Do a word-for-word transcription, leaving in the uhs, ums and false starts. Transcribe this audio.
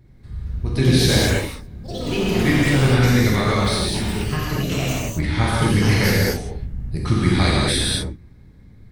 What did it say? We didn't tell them anything about us. We have to be careful. They could be hiding soon.